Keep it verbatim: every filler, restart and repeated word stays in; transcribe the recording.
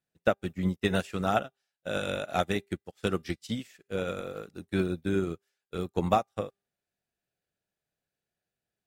étape d'unité nationale, euh, avec pour seul objectif euh, de, de euh, combattre